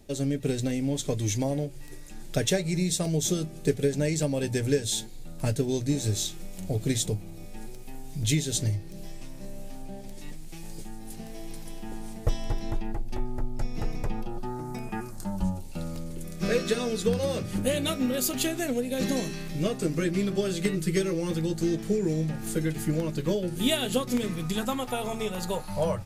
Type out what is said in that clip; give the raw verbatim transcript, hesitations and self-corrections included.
Zami preznai Moscow dușmanul, ca cea giri samosu te preznai zamare devles, hate will dizes, o Cristo. In Jesus' name. Hey John, what's going on? Hey, nothing, but it's so check in. What are you guys doing? Nothing, bro. Me and the boys are getting together. Wanted to go to the pool room. Figured if you wanted to go. Yeah, j'entends. Let's go. Hard.